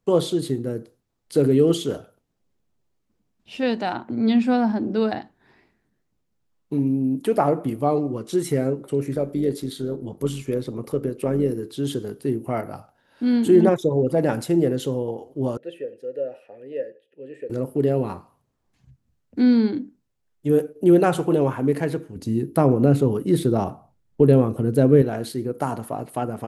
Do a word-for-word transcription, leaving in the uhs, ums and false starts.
做事情的这个优势。是的，您说的很对。嗯，就打个比方，我之前从学校毕业，其实我不是学什么特别专业的知识的这一块儿的，所以嗯嗯那时候我在两千年的时候，我的选择的行业我就选择了互联网。嗯，因为因为那时候互联网还没开始普及，但我那时候我意识到互联网可能在未来是一个大的发发展方